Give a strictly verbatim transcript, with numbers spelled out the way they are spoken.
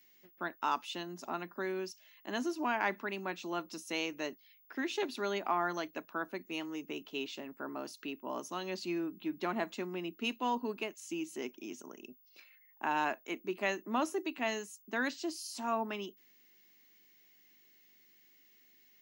different options on a cruise. And this is why I pretty much love to say that cruise ships really are like the perfect family vacation for most people, as long as you you don't have too many people who get seasick easily. Uh, it because mostly because there is just so many